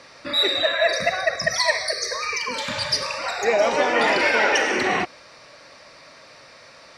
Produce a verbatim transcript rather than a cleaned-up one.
Yeah, that's all.